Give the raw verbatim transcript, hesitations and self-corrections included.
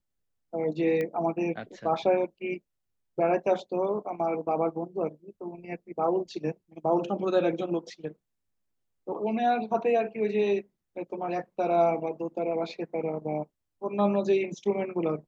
আহ, যে আমাদের আচ্ছা। বাসায় আর কি বেড়াইতে আসতো আমার বাবার বন্ধু আর কি। তো উনি আর কি বাউল ছিলেন, মানে বাউল সম্প্রদায়ের একজন লোক ছিলেন। তো ওনার হাতে আর কি ওই যে তোমার একতারা বা দোতারা বা সেতারা বা অন্যান্য যে ইনস্ট্রুমেন্ট গুলো